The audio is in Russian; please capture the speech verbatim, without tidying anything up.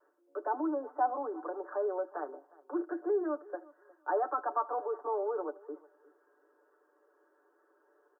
Потому я и совру им про Михаила Таля. Пусть посмеется, а я пока попробую снова вырваться из